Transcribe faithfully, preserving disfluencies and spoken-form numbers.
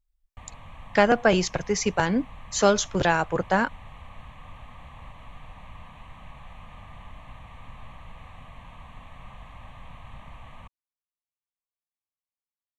Cada país participant sols podrà aportar